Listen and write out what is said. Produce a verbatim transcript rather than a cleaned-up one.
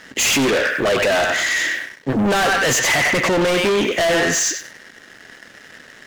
shooter, like a not as technical maybe as